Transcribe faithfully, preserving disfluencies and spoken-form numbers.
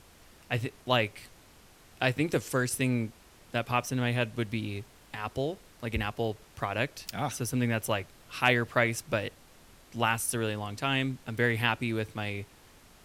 I think like, I think the first thing that pops into my head would be Apple, like an Apple product. Ah. So something that's like higher price, but lasts a really long time. I'm very happy with my